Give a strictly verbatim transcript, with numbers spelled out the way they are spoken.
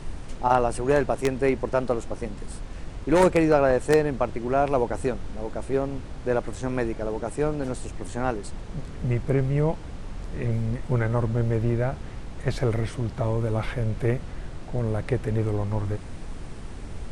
a la seguridad del paciente y por tanto a los pacientes. Y luego he querido agradecer en particular la vocación, la vocación de la profesión médica, la vocación de nuestros profesionales. Mi premio en una enorme medida es el resultado de la gente con la que he tenido el honor de